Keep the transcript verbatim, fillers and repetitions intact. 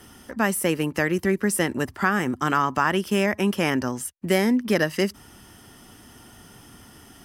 by saving thirty-three percent with Prime on all body care and candles. Then get a fifty